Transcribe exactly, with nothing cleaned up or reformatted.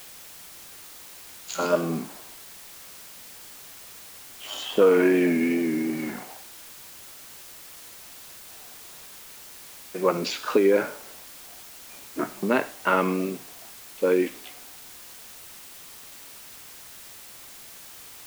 Um, so everyone's clear on that. Um, so